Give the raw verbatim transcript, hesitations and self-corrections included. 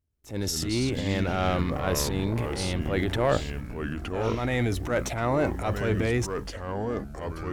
Tennessee, and um, I sing and play guitar. Uh, my name is Brett Talent. I play bass.